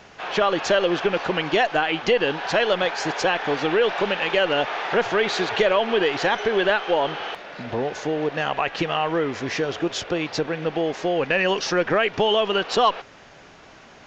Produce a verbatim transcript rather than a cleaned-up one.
Charlie Taylor was going to come and get that. He didn't. Taylor makes the tackles. The real coming together. Referee says get on with it. He's happy with that one. Brought forward now by Kemar Roofe, who shows good speed to bring the ball forward. Then he looks for a great ball over the top.